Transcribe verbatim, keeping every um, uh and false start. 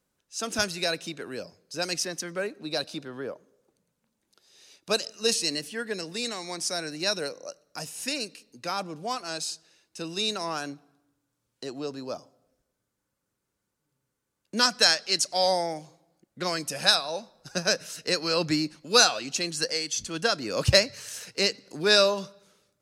Sometimes you got to keep it real. Does that make sense, everybody? We got to keep it real. But listen, if you're going to lean on one side or the other, I think God would want us to lean on it will be well. Not that it's all going to hell. It will be well. You change the H to a W, okay? It will